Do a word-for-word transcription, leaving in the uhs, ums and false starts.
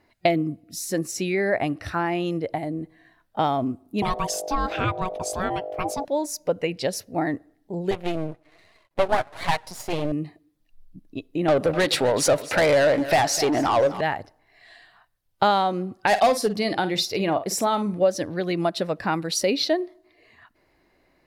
and sincere and kind and, um, you know, they still had like Islamic principles, but they just weren't living, they weren't practicing, you know, the rituals of prayer and fasting and all of that. Um, I also didn't understand, you know, Islam wasn't really much of a conversation.